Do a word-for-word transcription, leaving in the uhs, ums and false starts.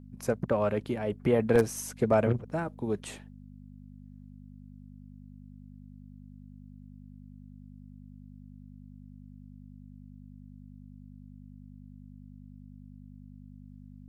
Concept और है कि आईपी एड्रेस के बारे में पता है आपको कुछ?